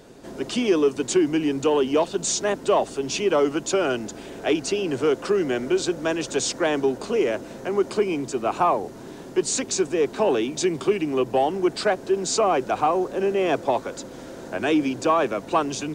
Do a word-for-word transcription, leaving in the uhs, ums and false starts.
The keel of the two million dollar yacht had snapped off and she had overturned. eighteen of her crew members had managed to scramble clear and were clinging to the hull. But six of their colleagues, including Le Bon, were trapped inside the hull in an air pocket. A Navy diver plunged into